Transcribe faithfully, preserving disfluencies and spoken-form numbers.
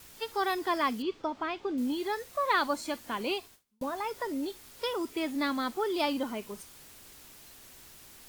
करणका लागि तपाईको निरन्तर आवश्यकताले मलाई त निकै उत्तेजनामा पो ल्याइरहेको छ।